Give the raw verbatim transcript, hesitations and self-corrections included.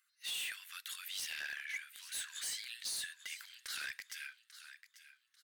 Sur votre visage, vos sourcils se décontractent.